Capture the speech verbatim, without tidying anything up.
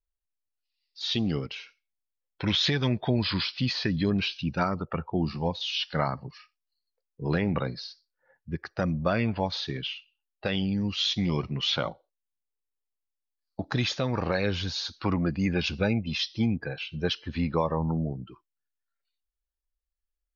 Senhores, procedam com justiça e honestidade para com os vossos escravos. Lembrem-se de que também vocês têm o Senhor no céu. O cristão rege-se por medidas bem distintas das que vigoram no mundo.